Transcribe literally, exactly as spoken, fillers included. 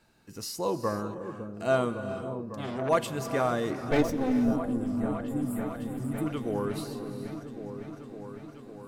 It's a slow burn. Um, you're watching this guy basically watching this guy go through divorce.